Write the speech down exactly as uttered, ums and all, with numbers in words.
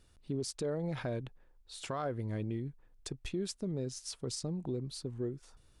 He was staring ahead, striving, I knew, to pierce the mists for some glimpse of Ruth.